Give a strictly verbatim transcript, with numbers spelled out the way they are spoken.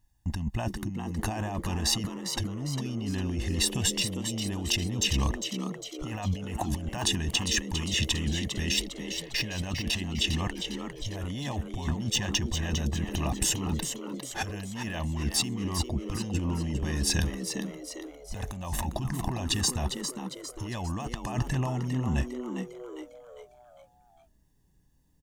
întâmplat când mâncarea a părăsit nu mâinile lui Hristos, ci mâinile ucenicilor. El a binecuvântat cele cinci pâini și cei doi pești și le-a dat ucenicilor, iar ei au pornit ceea ce părea de-a dreptul absurd, hrănirea mulțimilor cu prânzul unui băiețel. Dar când au făcut lucrul acesta, ei au luat parte la o minune.